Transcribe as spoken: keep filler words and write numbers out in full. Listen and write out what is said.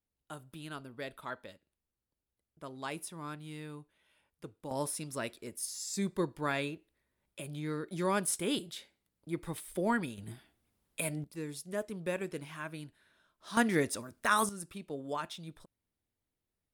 of being on the red carpet. The lights are on you. The ball seems like it's super bright, and you're you're on stage. You're performing, and there's nothing better than having hundreds or thousands of people watching you play.